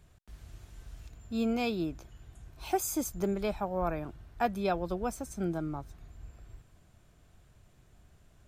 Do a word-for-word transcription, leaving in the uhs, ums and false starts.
Yenna-yi-d: ḥesses-d mliḥ ɣur-i, ad d-yaweḍ wass ad tendemmeḍ.